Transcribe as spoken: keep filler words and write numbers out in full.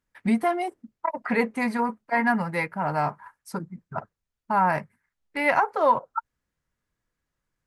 ビタミンをくれっていう状態なので、体、そういう時は。はい。で、あと、